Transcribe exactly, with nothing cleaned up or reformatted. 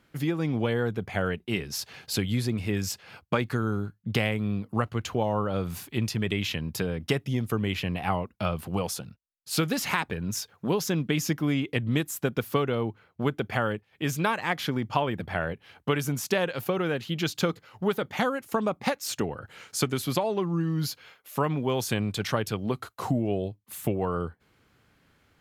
revealing where the parrot is. So using his biker gang repertoire of intimidation to get the information out of Wilson. So this happens. Wilson basically admits that the photo with the parrot is not actually Polly the parrot, but is instead a photo that he just took with a parrot from a pet store. So this was all a ruse from Wilson to try to look cool for